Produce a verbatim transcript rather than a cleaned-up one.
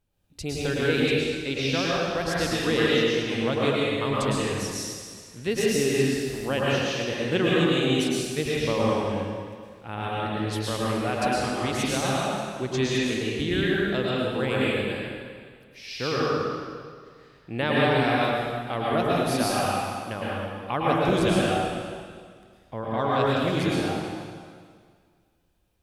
nineteen thirty-eight, a sharp-crested ridge in rugged mountains. This is wrench, and it literally means fish bone. Uh, it is from Latin arista, which is a beard of grain. Sure. Now we have Arethusa. No, Arethusa. Or Arethusa.